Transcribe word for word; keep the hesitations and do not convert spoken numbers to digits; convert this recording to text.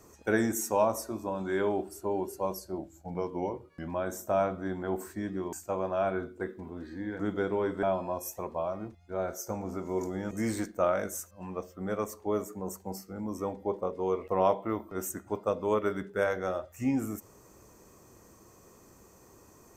três sócios, onde eu sou o sócio fundador, e mais tarde meu filho estava na área de tecnologia, liberou a ideia ao nosso trabalho. Já estamos evoluindo digitais. Uma das primeiras coisas que nós construímos é um cotador próprio. Esse cotador ele pega quinze